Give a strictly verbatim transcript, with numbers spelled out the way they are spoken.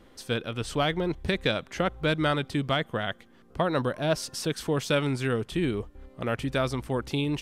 Fit of the Swagman pickup truck bed mounted two bike rack, part number S six four seven zero two, on our two thousand fourteen